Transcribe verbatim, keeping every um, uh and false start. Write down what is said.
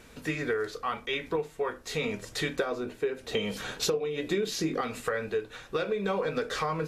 theaters on April fourteenth two thousand fifteen. So when you do see Unfriended, let me know in the comments